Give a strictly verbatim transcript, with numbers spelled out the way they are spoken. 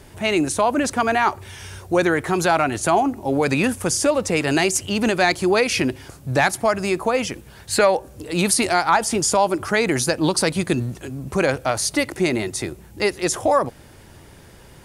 painting, the solvent is coming out. Whether it comes out on its own or whether you facilitate a nice even evacuation, that's part of the equation. So you've seen, uh, I've seen solvent craters that looks like you can put a, a stick pin into. It, it's horrible.